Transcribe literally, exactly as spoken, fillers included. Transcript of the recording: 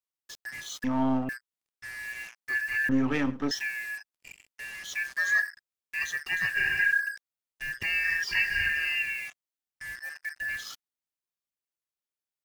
on améliorer un peu